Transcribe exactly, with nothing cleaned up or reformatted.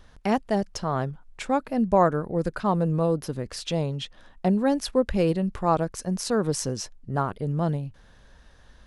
At that time, truck and barter were the common modes of exchange, and rents were paid in products and services, not in money.